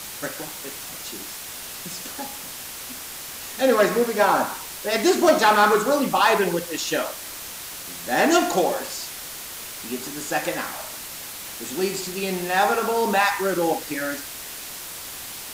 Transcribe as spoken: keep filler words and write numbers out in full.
Right while it touches his breath. Anyways, moving on. At this point in time, I was really vibing with this show. Then, of course, we get to the second hour, which leads to the inevitable Matt Riddle appearance.